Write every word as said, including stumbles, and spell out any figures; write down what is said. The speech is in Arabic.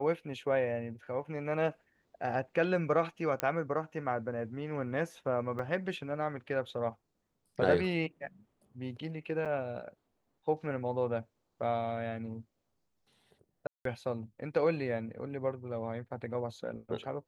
بتخوفني شوية، يعني بتخوفني ان انا اتكلم براحتي واتعامل براحتي مع البني ادمين والناس، فما بحبش ان انا اعمل كده بصراحة. فده ايوه. بي بيجي لي كده خوف من الموضوع ده. فيعني بيحصل لي. انت قول لي، يعني قول لي برضو لو هينفع تجاوب على السؤال، مش عارف.